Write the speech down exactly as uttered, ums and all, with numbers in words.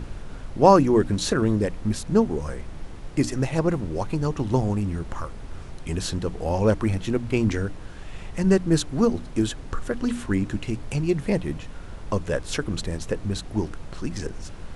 While you are considering that Miss Milroy is in the habit of walking out alone in your park, innocent of all apprehension of danger, and that Miss Gwilt is perfectly free to take any advantage of that circumstance that Miss Gwilt pleases,